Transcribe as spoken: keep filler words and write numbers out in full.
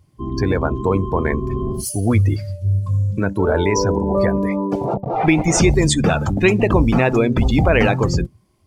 se levantó imponente. Wittig, naturaleza burbujeante. veintisiete en ciudad, treinta combinado M P G para el Accord.